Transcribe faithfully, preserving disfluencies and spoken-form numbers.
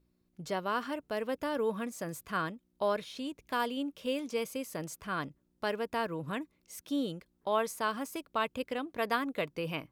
जवाहर पर्वतारोहण संस्थान और शीतकालीन खेल जैसे संस्थान पर्वतारोहण, स्कीइंग और साहसिक पाठ्यक्रम प्रदान करते हैं।